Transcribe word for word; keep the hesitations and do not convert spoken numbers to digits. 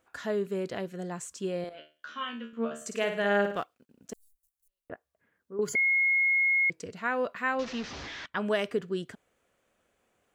COVID over the last year kind of brought us together, but we're also how how have you and where could we